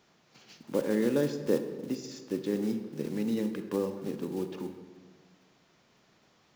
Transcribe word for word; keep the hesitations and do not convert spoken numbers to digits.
But I realised that this is the journey that many young people need to go through.